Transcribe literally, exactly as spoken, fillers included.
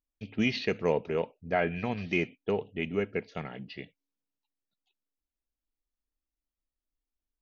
intuisce proprio dal non detto dei due personaggi.